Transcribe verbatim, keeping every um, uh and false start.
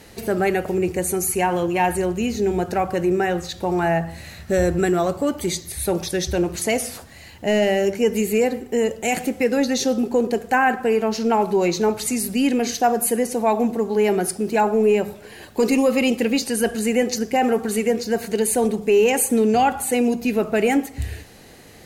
Também na comunicação social, aliás, ele diz, numa troca de e-mails com a uh, Manuela Couto, isto são questões que estão no processo, uh, quer dizer, uh, a R T P dois deixou de me contactar para ir ao Jornal dois, não preciso de ir, mas gostava de saber se houve algum problema, se cometi algum erro. Continuo a haver entrevistas a presidentes de Câmara ou presidentes da Federação do P S no Norte, sem motivo aparente.